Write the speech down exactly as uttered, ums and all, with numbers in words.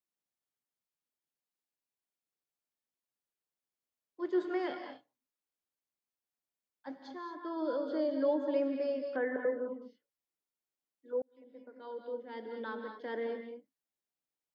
कुछ उसमें अ, अच्छा तो उसे लो फ्लेम पे कर लो, लो फ्लेम पे पकाओ तो शायद वो ना कच्चा रहे।